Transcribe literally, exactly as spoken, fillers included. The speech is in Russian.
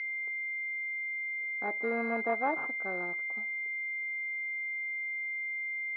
А ты ему давал шоколадку?